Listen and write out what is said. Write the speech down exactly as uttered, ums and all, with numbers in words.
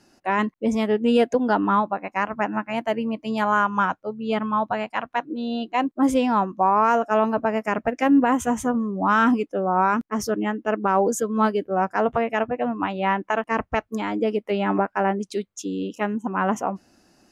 kan. Biasanya tuh dia tuh nggak mau pakai karpet, makanya tadi meetingnya lama tuh biar mau pakai karpet nih kan. Masih ngompol, kalau nggak pakai karpet kan basah semua gitu loh, kasurnya ntar bau semua gitu loh. Kalau pakai karpet kan lumayan, ntar karpetnya aja gitu yang bakalan dicuci kan sama alas om